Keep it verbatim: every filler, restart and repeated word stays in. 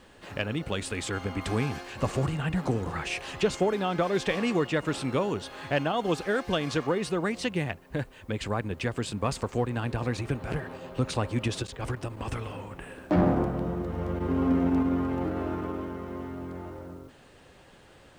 and any place they serve in between. The forty-niner Gold Rush. Just forty-nine dollars to anywhere Jefferson goes. And now those airplanes have raised their rates again. Makes riding a Jefferson bus for forty-nine dollars even better. Looks like you just discovered the motherlode.